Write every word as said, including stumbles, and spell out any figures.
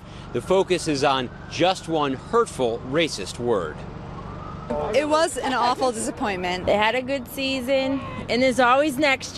The focus is on just one hurtful, racist word. It was an awful disappointment. They had a good season, and there's always next year.